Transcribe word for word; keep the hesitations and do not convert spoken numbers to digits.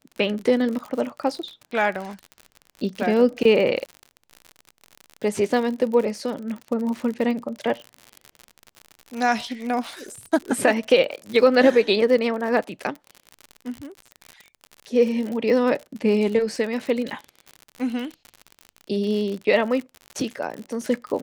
veinte en el mejor de los casos. Claro. Y claro. creo que precisamente por eso nos podemos volver a encontrar. Ay, no. Sabes que yo cuando era pequeña tenía una gatita uh-huh. que murió de leucemia felina. Uh-huh. Y yo era muy chica, entonces como